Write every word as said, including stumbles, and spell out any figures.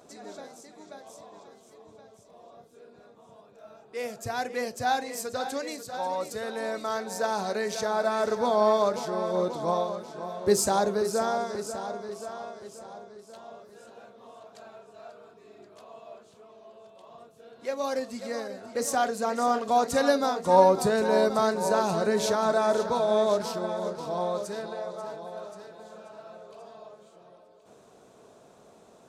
بهتر بهتر این صدا تو نیست. قاتل من زهر شرربار شد به سر بزن. یه بار دیگه به سر زنان. قاتل من قاتل من زهر شرربار شد. قاتل